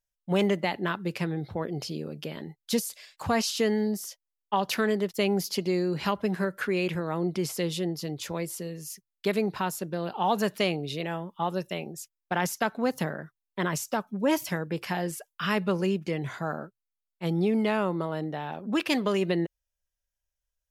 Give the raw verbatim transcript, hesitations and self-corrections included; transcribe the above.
When did that not become important to you again? Just questions, alternative things to do, helping her create her own decisions and choices, giving possibility, all the things, you know, all the things. But I stuck with her, and I stuck with her because I believed in her. And you know, Melinda, we can believe in